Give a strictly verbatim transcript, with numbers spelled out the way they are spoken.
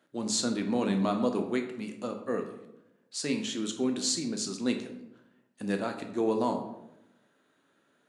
One Sunday morning, my mother waked me up early, saying she was going to see Missus Lincoln and that I could go along.